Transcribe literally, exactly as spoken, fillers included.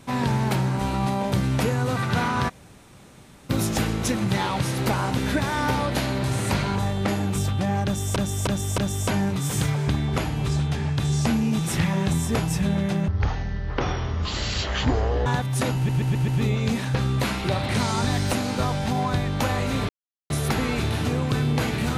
Denounced by the crowd. Silence, reticence, be taciturn. Have to be, be laconic to the point where you speak. You and me